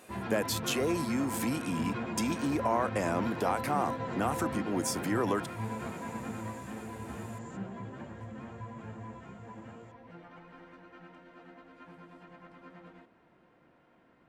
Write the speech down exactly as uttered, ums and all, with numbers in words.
That's J U V E D E R M dot com. Not for people with severe allergic.